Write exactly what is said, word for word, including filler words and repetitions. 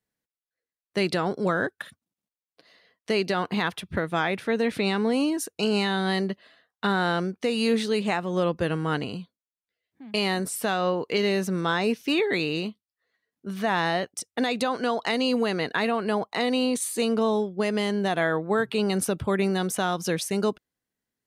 They don't work. They don't have to provide for their families, and um, they usually have a little bit of money. Hmm. And so it is my theory that, and I don't know any women, I don't know any single women that are working and supporting themselves or single